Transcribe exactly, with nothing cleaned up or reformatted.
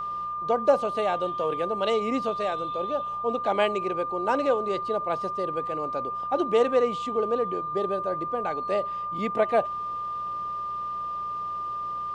ದೊಡ್ಡ ಸೊಸೆ ಆದಂಥವ್ರಿಗೆ ಅಂದರೆ ಮನೆ ಹಿರಿ ಸೊಸೆ ಆದಂಥವ್ರಿಗೆ ಒಂದು ಕಮಾಂಡಿಂಗ್ ಇರಬೇಕು, ನನಗೆ ಒಂದು ಹೆಚ್ಚಿನ ಪ್ರಾಶಸ್ತ್ಯ ಇರಬೇಕು ಅನ್ನುವಂಥದ್ದು. ಅದು ಬೇರೆ ಬೇರೆ ಇಶ್ಯೂಗಳ ಮೇಲೆ ಬೇರೆ ಬೇರೆ ಥರ ಡಿಪೆಂಡ್ ಆಗುತ್ತೆ. ಈ ಪ್ರಕಾರ